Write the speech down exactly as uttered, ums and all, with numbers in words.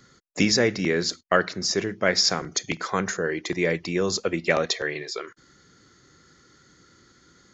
These ideas are considered by some to be contrary to the ideals of egalitarianism.